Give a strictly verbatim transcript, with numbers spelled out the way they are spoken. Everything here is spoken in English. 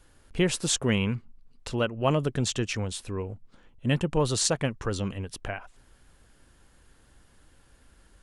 Pierce the screen to let one of the constituents through, and interpose a second prism in its path.